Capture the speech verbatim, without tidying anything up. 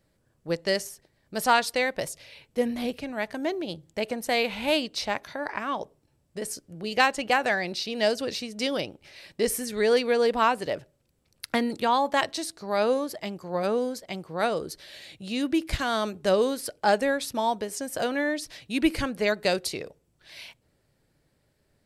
with this massage therapist, then they can recommend me. They can say, hey, check her out. This, we got together and she knows what she's doing. This is really, really positive. And y'all, that just grows and grows and grows. You become those other small business owners, you become their go-to.